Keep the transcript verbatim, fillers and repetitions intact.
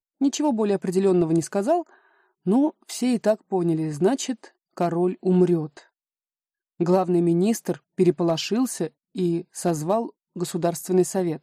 Ничего более определенного не сказал, но все и так поняли, значит, король умрет. Главный министр переполошился и созвал Государственный совет.